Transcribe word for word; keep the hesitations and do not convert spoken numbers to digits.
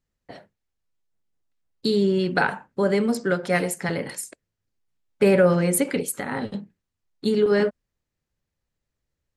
Y va, podemos bloquear escaleras, pero es de cristal. Y luego